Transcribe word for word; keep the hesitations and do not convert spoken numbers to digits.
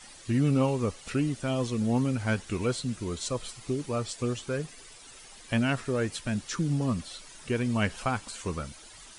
Do you know that three thousand women had to listen to a substitute last Thursday? And after I'd spent two months getting my facts for them.